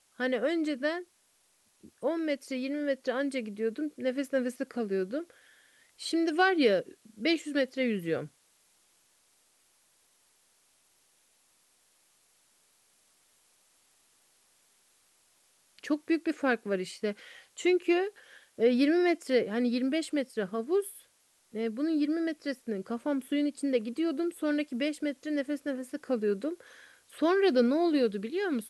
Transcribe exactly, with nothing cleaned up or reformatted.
Hani önceden on metre yirmi metre anca gidiyordum. Nefes nefese kalıyordum. Şimdi var ya beş yüz metre yüzüyorum. Çok büyük bir fark var işte. Çünkü e, yirmi metre hani yirmi beş metre havuz, e, bunun yirmi metresinin kafam suyun içinde gidiyordum. Sonraki beş metre nefes nefese kalıyordum. Sonra da ne oluyordu biliyor musun?